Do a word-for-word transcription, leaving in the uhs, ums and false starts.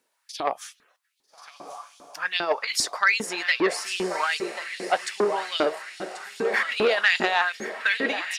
It's tough. I know, it's crazy that you're seeing, like, a total of thirty and a half, thirty